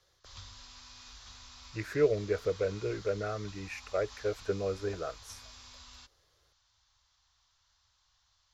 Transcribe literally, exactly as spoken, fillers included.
Die Führung der Verbände übernahmen die Streitkräfte Neuseelands.